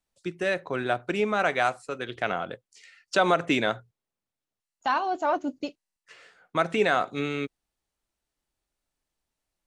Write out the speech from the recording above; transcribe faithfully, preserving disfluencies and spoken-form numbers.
ospite con la prima ragazza del canale. Ciao Martina. Ciao, ciao a tutti. Martina, mh,